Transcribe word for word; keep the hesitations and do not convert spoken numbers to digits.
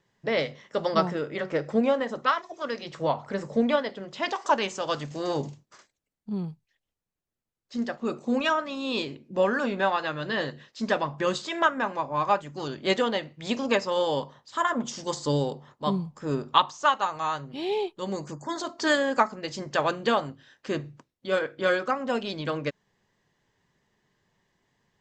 네, 그러니까 뭔가 와, 그 이렇게 공연에서 따라 부르기 좋아. 그래서 공연에 좀 최적화돼 있어가지고 응. 진짜 그 공연이 뭘로 유명하냐면은 진짜 막 몇십만 명 막 와가지고 예전에 미국에서 사람이 죽었어. 막 응. 그 압사당한 너무 그 콘서트가 근데 진짜 완전 그 열, 열광적인 이런 게